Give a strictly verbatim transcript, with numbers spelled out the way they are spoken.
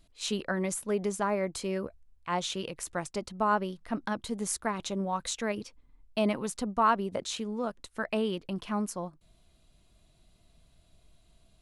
She earnestly desired to, as she expressed it to Bobby, come up to the scratch and walk straight, and it was to Bobby that she looked for aid and counsel.